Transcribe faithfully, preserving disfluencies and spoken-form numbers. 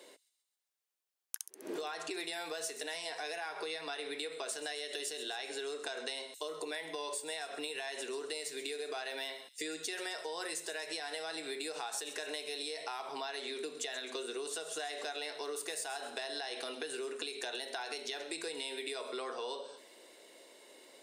तो आज की वीडियो में बस इतना ही। अगर आपको ये हमारी वीडियो पसंद आई है तो इसे लाइक ज़रूर कर दें और कमेंट बॉक्स में अपनी राय ज़रूर दें इस वीडियो के बारे में। फ्यूचर में और इस तरह की आने वाली वीडियो हासिल करने के लिए आप हमारे यूट्यूब चैनल को ज़रूर सब्सक्राइब कर लें और उसके साथ बेल आइकॉन पर ज़रूर क्लिक कर लें ताकि जब भी कोई नई वीडियो अपलोड हो